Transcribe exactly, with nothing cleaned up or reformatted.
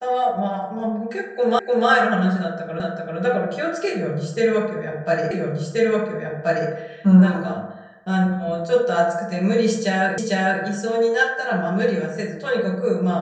あ、まあ、ま、もう結構まこ前の話だったからだったから、だから気をつけるようにしてるわけよ、やっぱりようにしてるわけよ、やっぱり。うなんか、ん。あの、ちょっと暑くて無理しちゃうしちゃいそうになったら、ま、無理はせず、とにかく、まあ